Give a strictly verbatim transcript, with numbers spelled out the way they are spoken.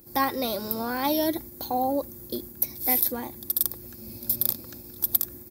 that name, Wild Paul eight. That's why.